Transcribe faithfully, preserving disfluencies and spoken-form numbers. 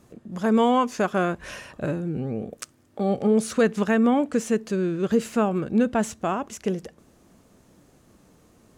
vraiment faire... Euh, euh, on, on souhaite vraiment que cette réforme ne passe pas, puisqu'elle est